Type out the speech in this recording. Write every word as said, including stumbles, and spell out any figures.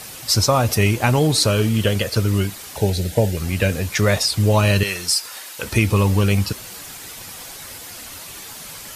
society, and also you don't get to the root cause of the problem. You don't address why it is that people are willing to